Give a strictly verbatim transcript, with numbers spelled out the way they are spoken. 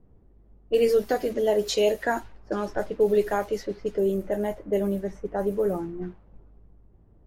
I risultati della ricerca sono stati pubblicati sul sito internet dell'Università di Bologna.